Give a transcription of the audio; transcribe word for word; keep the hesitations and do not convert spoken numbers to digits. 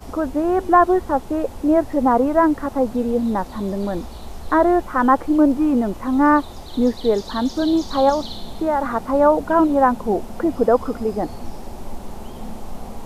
खौ जेब्लाबो सासे नेरसोनारि रां खाथायगिरि होनना सानदोंमोन आरो सानाखैमोन दि नोंथाङा मिउचुयेल फान्डफोरनि सायाव शेयार हाथायाव गावनि रांखौ खैफोदाव खोख्लैगोन।